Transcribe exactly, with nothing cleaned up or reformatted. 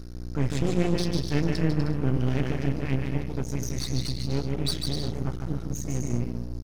Bei vielen Studenten hat man leider den Eindruck, dass sie sich nicht wirklich für ihr Fach interessieren.